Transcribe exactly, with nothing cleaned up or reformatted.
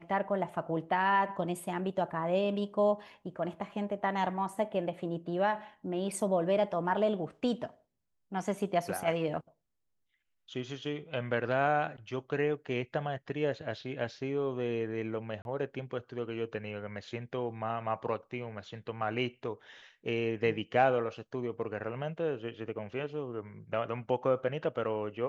conectar con la facultad, con ese ámbito académico y con esta gente tan hermosa que en definitiva me hizo volver a tomarle el gustito. No sé si te ha Claro. sucedido. Sí, sí, sí. En verdad, yo creo que esta maestría es- ha, si- ha sido de, de los mejores tiempos de estudio que yo he tenido, que me siento más, más proactivo, me siento más listo, eh, Mm. dedicado a los estudios, porque realmente, si, si te confieso, que da, da un poco de penita, pero yo